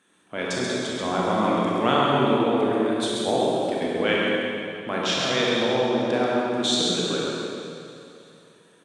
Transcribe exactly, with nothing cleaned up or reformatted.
I attempted to dive under the ground, and all the remains followed, giving way. My chariot and all went down precipitately.